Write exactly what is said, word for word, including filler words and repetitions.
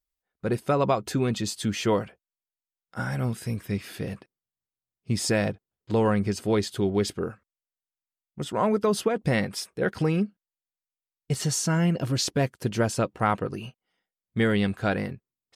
but it fell about two inches too short. "I don't think they fit," he said, lowering his voice to a whisper. "What's wrong with those sweatpants? They're clean." "It's a sign of respect to dress up properly," Miriam cut in,